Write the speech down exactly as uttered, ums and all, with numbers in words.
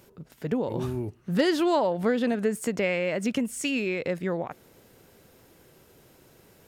visual, Ooh. visual version of this today. As you can see, if you're watching